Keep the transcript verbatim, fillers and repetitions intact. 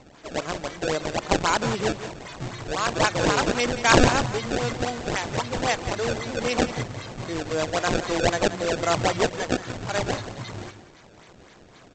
ยังทำเหมือนเดิมนะครับเข้ามาดูสิมาจากสหรัฐอเมริกาครับเป็นเมืองกรุงแขกต้องแขกมาดูนี่คือเมืองวานาตูนะครับเมืองราฟายุทธ์นะครับอะไรนะ